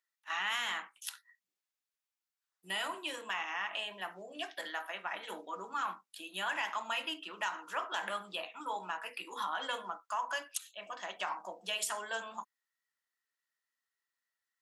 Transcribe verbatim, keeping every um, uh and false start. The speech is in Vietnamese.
À, nếu như mà em là muốn nhất định là phải vải lụa đúng không? Chị nhớ ra có mấy cái kiểu đầm rất là đơn giản luôn, mà cái kiểu hở lưng mà có cái em có thể chọn cục dây sau lưng hoặc